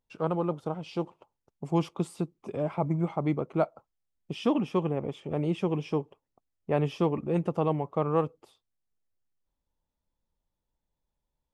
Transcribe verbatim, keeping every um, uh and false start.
ش- انا بقول لك بصراحه الشغل ما فيهوش قصه آه، حبيبي وحبيبك، لا. الشغل شغل يا باشا. يعني ايه شغل؟ الشغل يعني الشغل انت طالما قررت